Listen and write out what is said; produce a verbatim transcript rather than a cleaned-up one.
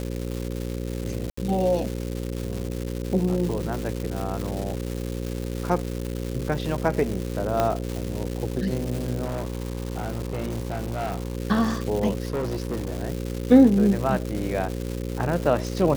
ねえ。ううん。あん。となんだっけな、あの、か昔のカフェに行ったら、あの、黒はい。人の、あの、店員さんが、ああ、はこう、い。掃除してるじゃない？うんうそれでマーんうん。ティが、あなたは市長